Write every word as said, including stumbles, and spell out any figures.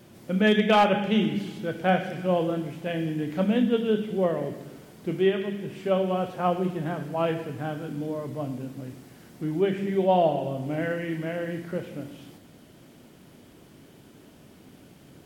And may the God of peace that passes all understanding to come into this world to be able to show us how we can have life and have it more abundantly. We wish you all a Merry, Merry Christmas.